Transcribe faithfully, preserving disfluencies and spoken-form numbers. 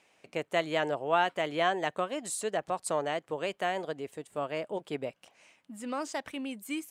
que Taliane Roy. Taliane, la Corée du Sud apporte son aide pour éteindre des feux de forêt au Québec. Dimanche après-midi,